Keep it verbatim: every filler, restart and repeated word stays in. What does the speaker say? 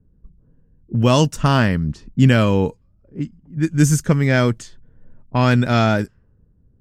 well-timed. You know, th- this is coming out on uh,